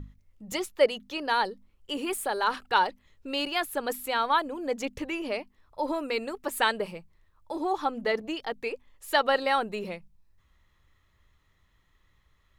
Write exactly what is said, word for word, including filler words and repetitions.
ਜਿਸ ਤਰੀਕੇ ਨਾਲ ਇਹ ਸਲਾਹਕਾਰ ਮੇਰੀਆਂ ਸਮੱਸਿਆਵਾਂ ਨੂੰ ਨਜਿੱਠਦੀ ਹੈ, ਉਹ ਮੈਨੂੰ ਪਸੰਦ ਹੈ। ਉਹ ਹਮਦਰਦੀ ਅਤੇ ਸਬਰ ਲਿਆਉਂਦੀ ਹੈ।